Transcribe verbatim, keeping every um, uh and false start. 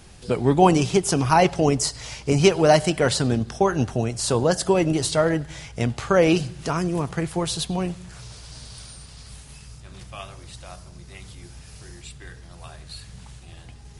But we're going to hit some high points and hit what I think are some important points. So let's go ahead and get started and pray. Don, you want to pray for us this morning?